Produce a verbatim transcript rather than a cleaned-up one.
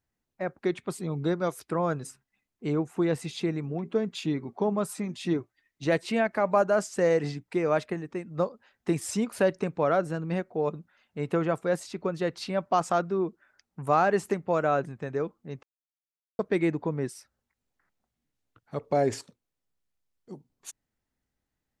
É porque, tipo assim, o Game of Thrones, eu fui assistir ele muito antigo. Como assim, antigo? Já tinha acabado a série, porque eu acho que ele tem, não- tem cinco, sete temporadas, né? Não me recordo. Então eu já fui assistir quando já tinha passado várias temporadas, entendeu? Então eu peguei do começo. Rapaz,